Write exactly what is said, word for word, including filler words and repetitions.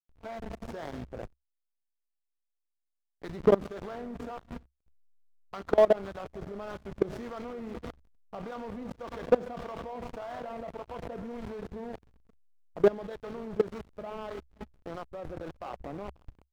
per sempre. E di conseguenza, ancora nella settimana successiva, noi abbiamo visto che questa proposta era la proposta di un Gesù, abbiamo detto non un Gesù strike, è una frase del Papa, no?